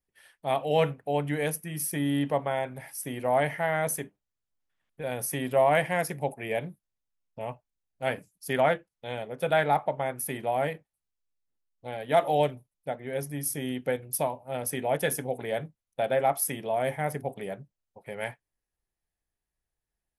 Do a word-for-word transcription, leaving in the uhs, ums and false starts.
อ่าโอนโอน ยู เอส ดี ซี ประมาณสี่ร้อยห้าสิบเอ่อสี่ร้อยห้าสิบหกเหรียญเนาะได้สี่ร้อยอ่าแล้วจะได้รับประมาณสี่ร้อยอ่ายอดโอนจาก ยู เอส ดี ซี เป็นสองเอ่อสี่ร้อยเจ็ดสิบหกเหรียญแต่ได้รับสี่ร้อยห้าสิบหกเหรียญโอเคไหม